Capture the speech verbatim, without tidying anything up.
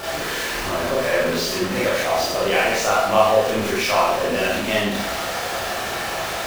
I'm like, okay, I just didn't think I shot somebody. I guess that, my whole thing was shot. And then at the end,